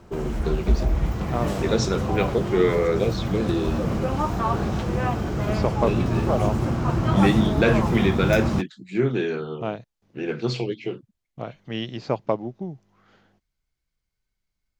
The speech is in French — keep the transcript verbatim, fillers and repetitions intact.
Dans une comme ça. Ah, ouais. Et là, c'est la première fois que là, celui-là, il est. Il sort pas beaucoup alors. Il est... il- Là, du coup, il est malade, il est tout vieux, mais, euh, Ouais, mais il a bien survécu. ouais. Mais il sort pas beaucoup.